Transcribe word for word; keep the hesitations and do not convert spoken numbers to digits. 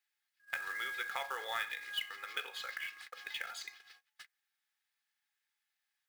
and remove the copper windings from the middle section of the chassis.